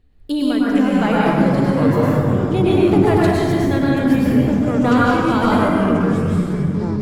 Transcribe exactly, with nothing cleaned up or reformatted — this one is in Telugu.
ఈ మధ్య బయట ఖర్చుల కోసం నేను ఎంత ఖర్చు చేస్తున్నానో నా